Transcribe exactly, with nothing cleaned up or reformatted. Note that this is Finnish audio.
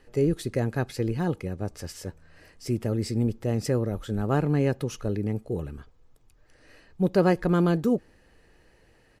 Ei yksikään kapseli halkea vatsassa, siitä olisi nimittäin seurauksena varma ja tuskallinen kuolema. Mutta vaikka Mamadou